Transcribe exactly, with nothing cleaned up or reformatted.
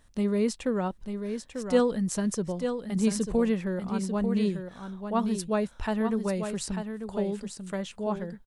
They raised her up, they raised her still up, insensible, still and he supported her on one knee, on one while knee, his wife pattered away for some cold, fresh water.